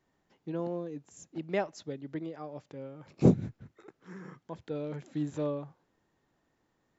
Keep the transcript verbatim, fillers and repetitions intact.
You know it's it melts when you bring it out of the of the freezer